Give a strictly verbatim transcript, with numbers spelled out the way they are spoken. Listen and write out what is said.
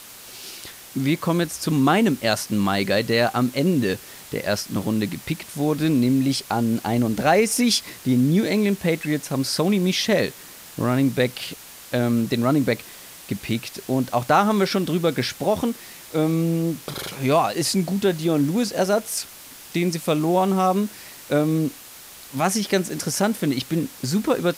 Wir kommen jetzt zu meinem ersten My Guy, der am Ende der ersten Runde gepickt wurde, nämlich an einunddreißig. Die New England Patriots haben Sony Michel, Running Back, ähm, den Running Back gepickt. Und auch da haben wir schon drüber gesprochen. Ähm, ja, ist ein guter Dion Lewis-Ersatz, den sie verloren haben. Ähm, was ich ganz interessant finde, ich bin super über,